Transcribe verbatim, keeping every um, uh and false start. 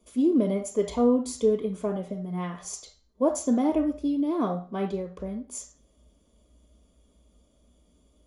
few minutes the toad stood in front of him and asked, "What's the matter with you now, my dear prince?"